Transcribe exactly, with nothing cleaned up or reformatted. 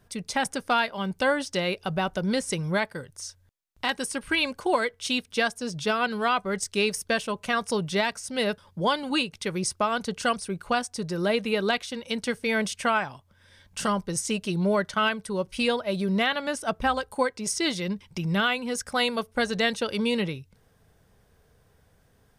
to testify on Thursday about the missing records. At the Supreme Court, Chief Justice John Roberts gave special counsel Jack Smith one week to respond to Trump's request to delay the election interference trial. Trump is seeking more time to appeal a unanimous appellate court decision denying his claim of presidential immunity.